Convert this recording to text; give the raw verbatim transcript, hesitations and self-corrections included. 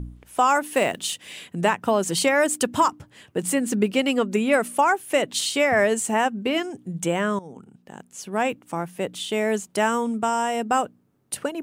Farfetch. And that caused the shares to pop. But since the beginning of the year, Farfetch shares have been down. That's right. Farfetch shares down by about twenty